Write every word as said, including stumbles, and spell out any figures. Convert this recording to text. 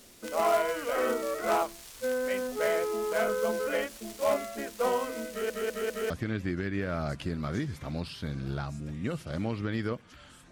De Iberia aquí en Madrid, estamos en La Muñoza. Hemos venido